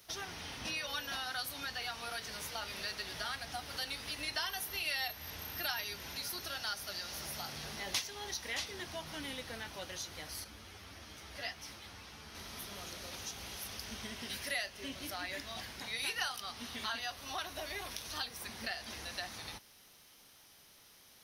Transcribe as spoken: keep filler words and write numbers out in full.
I on razume da ja moj rođendan slavim nedelju dana, tako da ni danas nije kraj i sutra nastavljamo sa slavljanjem. Da li se voliš kreativne poklone ili kao neko odraži kesu? Kreativne. Može da odraži kesu. I kreativno zajedno. Je idealno, ali ako moram da vidim, šalim se kreativne, definitivno.